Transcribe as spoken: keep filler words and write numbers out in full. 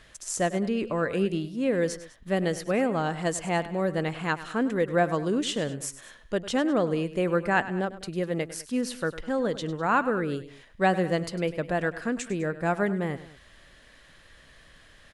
seventy or eighty years, Venezuela has had more than a half hundred revolutions, but generally they were gotten up to give an excuse for pillage and robbery, rather than to make a better country or government.